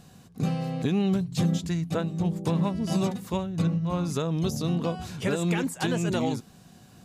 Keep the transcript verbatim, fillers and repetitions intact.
In München steht ein Hochbauhaus, noch Freuden, Häuser müssen raus. Ich habe das ganz anders in Erinnerung.